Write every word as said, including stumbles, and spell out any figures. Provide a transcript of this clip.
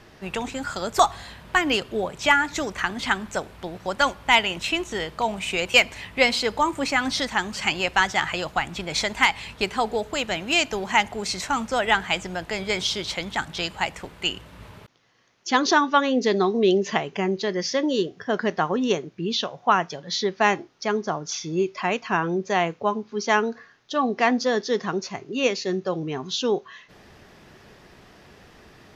与中心合作办理我家住糖厂走读活动，带领亲子共学店认识光复乡制糖产业发展还有环境的生态，也透过绘本阅读和故事创作，让孩子们更认识成长这一块土地。墙上放映着农民采甘蔗的身影，贺克导演比手画脚的示范，将早期台糖在光复乡种甘蔗制糖产业生动描述。